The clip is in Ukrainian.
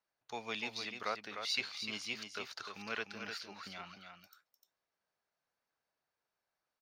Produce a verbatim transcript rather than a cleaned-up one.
повелів зібрати всіх князів та втихомирити неслухняних.